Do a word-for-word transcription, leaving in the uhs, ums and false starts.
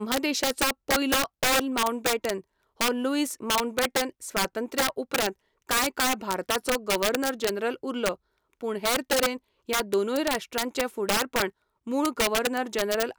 म्हादेशाचो पयलो earl Mountbatten हो Luis Mountbatten स्वातंत्र्या उपरांत कांय काळ भारताचो गव्हर्नर जनरल उरलो, पूण हेर तरेन ह्या दोनूय राश्ट्रांचें फुडारपण मूळ गव्हर्नर जनरल